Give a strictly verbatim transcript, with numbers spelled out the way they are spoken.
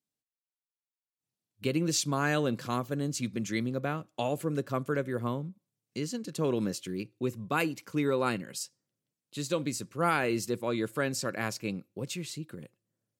Getting the smile and confidence you've been dreaming about, all from the comfort of your home, isn't a total mystery with Byte clear aligners. Just don't be surprised if all your friends start asking, "What's your secret?"